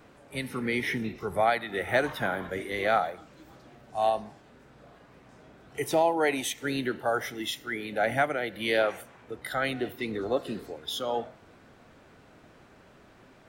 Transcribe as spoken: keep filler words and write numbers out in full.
information provided ahead of time by A I, um, it's already screened or partially screened. I have an idea of the kind of thing they're looking for. So